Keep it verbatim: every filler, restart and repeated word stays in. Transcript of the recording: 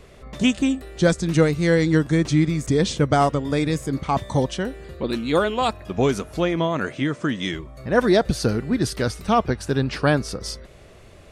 Kiki? Just enjoy hearing your good Judy's dish about the latest in pop culture. Well, then you're in luck. The boys of Flame On are here for you. In every episode, we discuss the topics that entrance us.